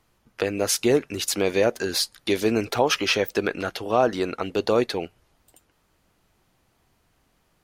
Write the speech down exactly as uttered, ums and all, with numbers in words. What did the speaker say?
Wenn das Geld nichts mehr wert ist, gewinnen Tauschgeschäfte mit Naturalien an Bedeutung.